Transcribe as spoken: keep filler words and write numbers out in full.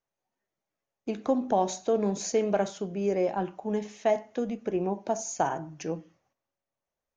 Il composto non sembra subire alcun effetto di primo passaggio.